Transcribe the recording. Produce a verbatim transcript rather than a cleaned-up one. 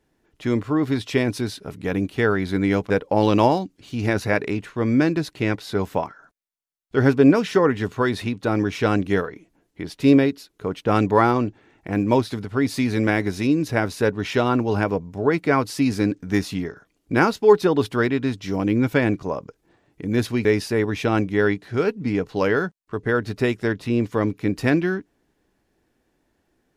to improve his chances of getting carries in the open. That all in all, he has had a tremendous camp so far. There has been no shortage of praise heaped on Rashan Gary. His teammates, Coach Don Brown, and most of the preseason magazines have said Rashan will have a breakout season this year. Now Sports Illustrated is joining the fan club. In this week, they say Rashan Gary could be a player prepared to take their team from contender